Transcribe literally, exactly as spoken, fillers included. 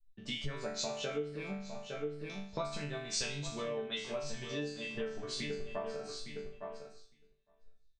details like soft shadows do. Soft shadows do. Plus, turning down these settings will make less images and therefore speed up the process. Speed up the process.